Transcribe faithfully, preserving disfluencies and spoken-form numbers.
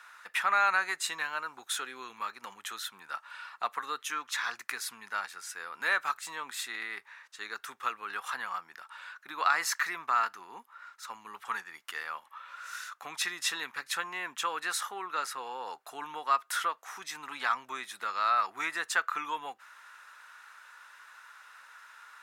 편안하게 진행하는 목소리와 음악이 너무 좋습니다. 앞으로도 쭉 잘 듣겠습니다 하셨어요. 네, 박진영 씨, 저희가 두 팔 벌려 환영합니다. 그리고 아이스크림 바도 선물로 보내드릴게요. 공칠이칠 님, 백천님, 저 어제 서울 가서 골목 앞 트럭 후진으로 양보해 주다가 외제차 긁어먹